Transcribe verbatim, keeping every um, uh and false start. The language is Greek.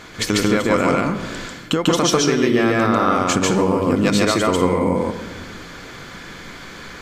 στην τελευταία φορά. Και όπως θα σου έλεγε για, ένα, ξέρω, για μια σειρά στο,